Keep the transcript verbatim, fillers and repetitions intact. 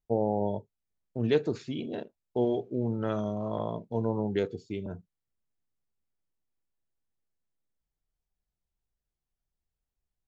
O un lieto fine o un, eh, o non un lieto fine?